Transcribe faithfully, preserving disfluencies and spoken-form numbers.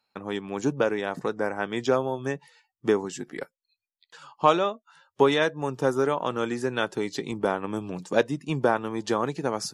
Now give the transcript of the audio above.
های موجود برای افراد در همه جوامع به وجود بیاد. حالا باید منتظر آنالیز نتایج این برنامه موند و دید این برنامه جهانی که توسط